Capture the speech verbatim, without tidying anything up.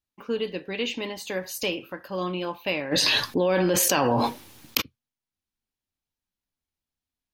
included the British Minister of State for Colonial Affairs, Lord Listowel.